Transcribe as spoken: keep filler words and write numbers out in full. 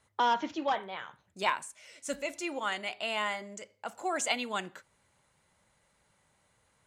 Uh, fifty-one now. Yes. So fifty-one. And of course, anyone